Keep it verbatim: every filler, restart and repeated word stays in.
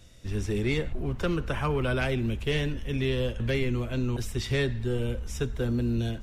الجزائرية، وتم التحول على أي المكان اللي بينوا أنه استشهاد ستة من